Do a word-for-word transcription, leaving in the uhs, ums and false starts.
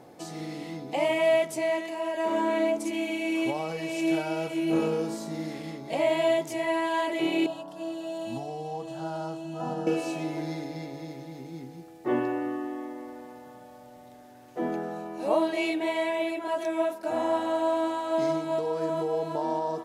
Et cariti, Christ have mercy. Et ariki, Lord have mercy. Holy Mary, Mother of God,